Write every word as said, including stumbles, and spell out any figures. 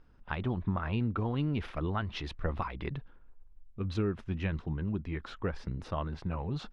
"I don't mind going if a lunch is provided," observed the gentleman with the excrescence on his nose.